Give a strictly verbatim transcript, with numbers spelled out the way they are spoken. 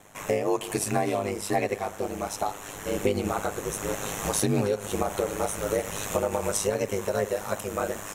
えー、大きくしないように仕上げて買っておりました。えー、紅も赤くですね、もう墨もよく決まっておりますので、このまま仕上げていただいて秋まで